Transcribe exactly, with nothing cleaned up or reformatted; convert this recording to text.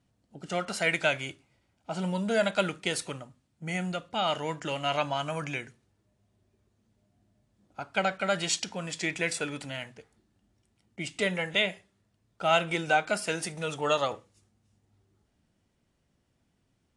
ఒక చోట సైడ్కి ఆగి అసలు ముందు వెనక లుక్ వేసుకున్నాం. మేము తప్ప ఆ రోడ్లో నర మానవుడు లేడు. అక్కడక్కడ జస్ట్ కొన్ని స్ట్రీట్ లైట్స్ వెలుగుతున్నాయంటే. ట్విస్ట్ ఏంటంటే కార్గిల్ దాకా సెల్ సిగ్నల్స్ కూడా రావు.